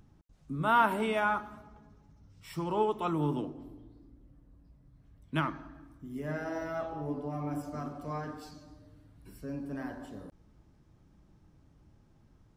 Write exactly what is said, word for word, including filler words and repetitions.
ما هي شروط الوضوء؟ نعم. يا وضوء مسفرتوج سنتناتشو.